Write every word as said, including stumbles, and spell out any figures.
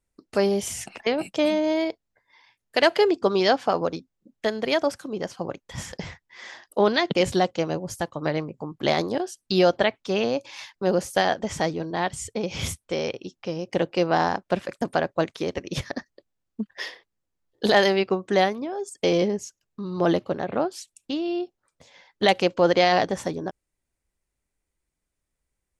Pues creo que, creo que mi comida favorita, tendría dos comidas favoritas. Una que es la que me gusta comer en mi cumpleaños y otra que me gusta desayunar, este, y que creo que va perfecta para cualquier día. La de mi cumpleaños es mole con arroz y la que podría desayunar.